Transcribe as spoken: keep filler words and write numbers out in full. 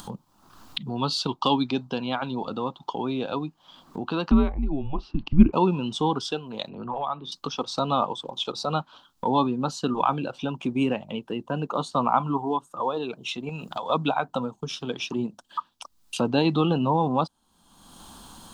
ممثل قوي جدا يعني، وادواته قويه قوي وكده كده يعني، وممثل كبير قوي من صغر سن يعني، من هو عنده ستاشر سنه او سبعتاشر سنه وهو بيمثل وعامل افلام كبيره يعني. تايتانيك اصلا عامله هو في اوائل العشرين او قبل حتى ما يخش العشرين، فده يدل ان هو ممثل